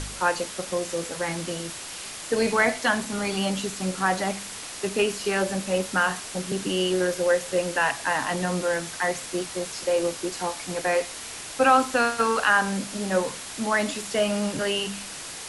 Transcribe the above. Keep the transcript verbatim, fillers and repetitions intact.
project proposals around these. So we've worked on some really interesting projects, the face shields and face masks and P P E resourcing that uh, a number of our speakers today will be talking about. But also, um, you know, more interestingly,